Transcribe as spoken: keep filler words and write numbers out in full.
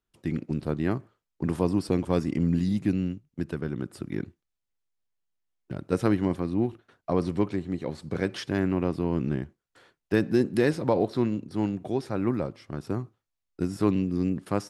Ding unter dir und du versuchst dann quasi im Liegen mit der Welle mitzugehen. Ja, das habe ich mal versucht, aber so wirklich mich aufs Brett stellen oder so, nee. Der, der, der ist aber auch so ein, so ein großer Lulatsch, weißt du? Das ist so ein, so ein fast